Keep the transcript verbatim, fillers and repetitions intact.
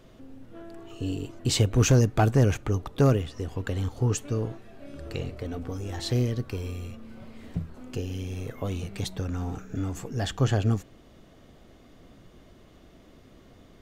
y, y se puso de parte de los productores, dijo que era injusto, que, que no podía ser, que, que oye, que esto no, no, las cosas no